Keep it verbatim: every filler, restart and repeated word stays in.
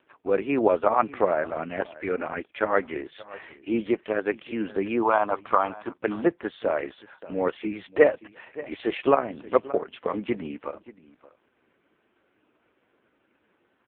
where he was on trial on espionage charges. Egypt has accused the U N of trying to politicize Morsi's death. Lisa Schlein reports from Geneva.